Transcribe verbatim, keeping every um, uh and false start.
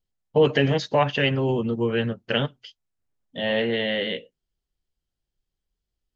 Pô, teve uns cortes aí no, no governo Trump. É,